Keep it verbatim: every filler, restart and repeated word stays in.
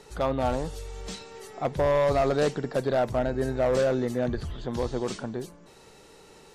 ാണ്. അപ്പോൾ വളരെ കിടക്കാത്തൊരു ആപ്പാണ്. ഇതിന് ഡൗൺലോഡ് ചെയ്യാൻ ലിങ്ക് ഞാൻ ഡിസ്ക്രിപ്ഷൻ ബോക്സിൽ കൊടുക്കുന്നുണ്ട്.